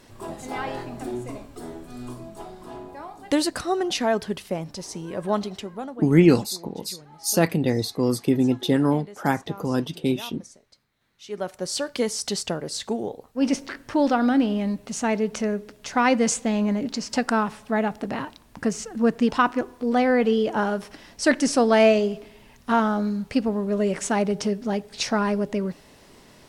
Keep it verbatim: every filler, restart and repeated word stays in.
And now you can come sit. There's a common childhood fantasy of wanting to run away Real from school schools. Secondary schools giving a general, practical education. She left the circus to start a school. We just pooled our money and decided to try this thing, and it just took off right off the bat. Because with the popularity of Cirque du Soleil, um, people were really excited to like try what they were.